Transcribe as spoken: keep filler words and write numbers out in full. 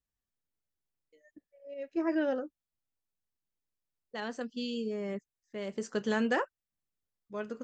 إيه، في حاجة غلط. لا مثلا في في, في اسكتلندا برضو